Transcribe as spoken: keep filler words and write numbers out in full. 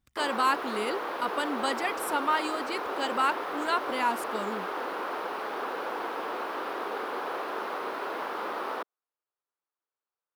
करबाक लेल अपन बजट समायोजित करबाक पूरा प्रयास करू।